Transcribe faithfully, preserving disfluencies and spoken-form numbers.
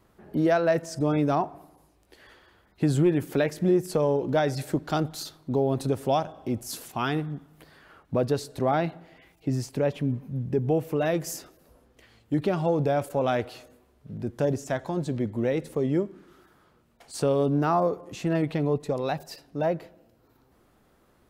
Yeah, let's going down. He's really flexible, so guys, if you can't go onto the floor, it's fine, but just try. He's stretching the both legs. You can hold there for like the thirty seconds, it'll be great for you. So now, Sheena, you can go to your left leg.